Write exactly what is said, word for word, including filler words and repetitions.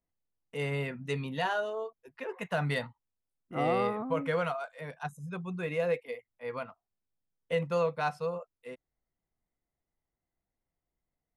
Eh, de mi lado, creo que también. Eh, Ah, porque, bueno, eh, hasta cierto punto diría de que, eh, bueno, en todo caso,